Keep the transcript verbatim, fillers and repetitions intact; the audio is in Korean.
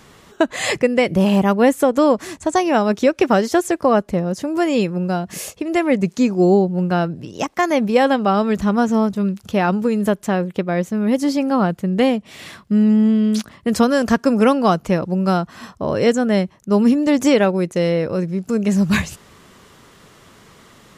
근데 네 라고 했어도 사장님 아마 귀엽게 봐주셨을 것 같아요. 충분히 뭔가 힘듦을 느끼고 뭔가 약간의 미안한 마음을 담아서 좀 이렇게 안부 인사차 그렇게 말씀을 해주신 것 같은데 음 저는 가끔 그런 것 같아요. 뭔가 어, 예전에 너무 힘들지? 라고 이제 어디 윗분께서 말씀